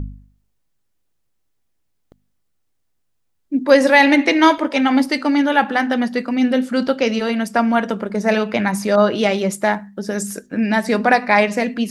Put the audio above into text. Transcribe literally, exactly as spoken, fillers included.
Pues realmente no, porque no me estoy comiendo la planta, me estoy comiendo el fruto que dio y no está muerto porque es algo que nació y ahí está. O sea, es- nació para caerse al piso.